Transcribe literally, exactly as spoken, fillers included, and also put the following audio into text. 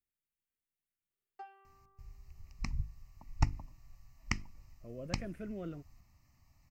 هو ده كان فيلم ولا